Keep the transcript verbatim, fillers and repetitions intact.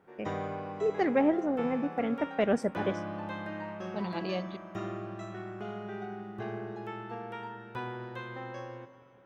Eh, y tal vez el sazón es diferente, pero se parece. Bueno, María, yo...